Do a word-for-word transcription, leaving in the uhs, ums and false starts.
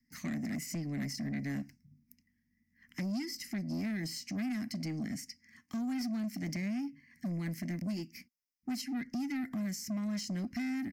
car that I see when I start it up. I used for years straight-out to-do list, always one for the day and one for the week, which were either on a smallish notepad